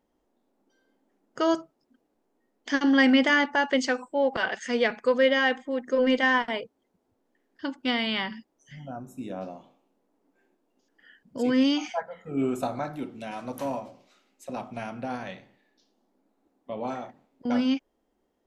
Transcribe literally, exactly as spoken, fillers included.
ก็ทำอะไรไม่ได้ป้าเป็นชักโครกอ่ะขยับก็ไม่ได้พูดก็ไม่ได้ทำไงอ่ะห้องน้ำเสียเหรอสิ่งอุ๊ยที่ทำได้ก็คือสามารถหยุดน้ำแล้วก็สลับน้ำได้แบบว่าแบบอุ๊ย